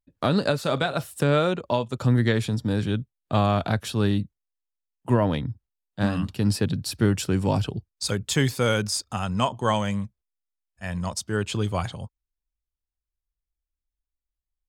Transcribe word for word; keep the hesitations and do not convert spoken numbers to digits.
only so about a third of the congregations measured are actually growing and mm. considered spiritually vital. So two thirds are not growing and not spiritually vital.